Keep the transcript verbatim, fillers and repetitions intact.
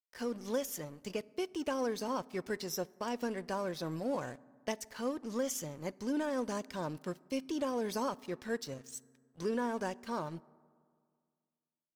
Code LISTEN to get fifty dollars off your purchase of five hundred dollars or more. That's code LISTEN at Blue Nile dot com for fifty dollars off your purchase. Blue Nile dot com.